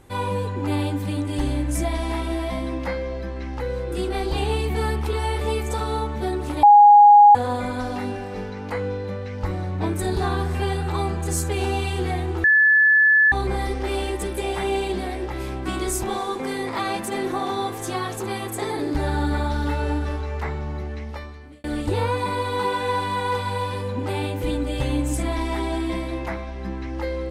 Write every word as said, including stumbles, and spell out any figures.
Ik mijn vriendin zijn, die mijn leven kleur heeft op een glimlach. Om te lachen, om te spelen, om het mee te delen. Die de spoken uit hun hoofd jaagt met een lach. Wil jij mijn vriendin zijn?